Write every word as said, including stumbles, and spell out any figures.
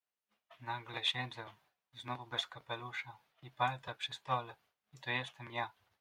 "Nagle siedzę, znowu bez kapelusza i palta przy stole, i to jestem ja."